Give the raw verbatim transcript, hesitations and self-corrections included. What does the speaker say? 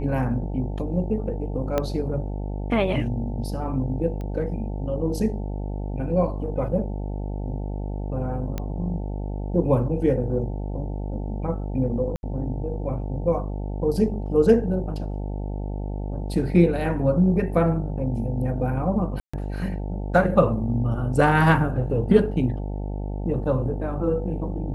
đi làm thì không nhất thiết phải yếu tố cao siêu đâu. À dạ. Làm sao mình viết cách nó logic, ngắn gọn, hiệu quả nhất và nó hiệu quả công việc là được, không mắc nhiều lỗi, hiệu quả ngắn gọn, logic logic rất quan trọng. Trừ khi là em muốn viết văn thành nhà báo hoặc tác phẩm ra về tiểu thuyết thì yêu cầu sẽ cao hơn, thì không